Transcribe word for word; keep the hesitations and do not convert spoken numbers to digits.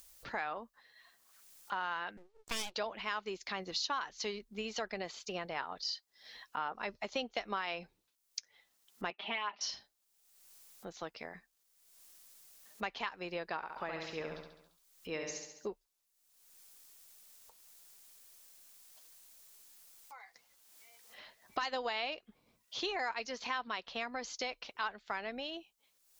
Pro um, don't have these kinds of shots. So these are going to stand out. Um, I, I think that my my cat, let's look here. My cat video got quite a few views. Ooh. By the way, here I just have my camera stick out in front of me,